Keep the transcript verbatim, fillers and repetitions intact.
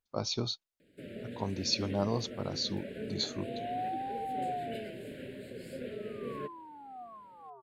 espacios acondicionados para su disfrute.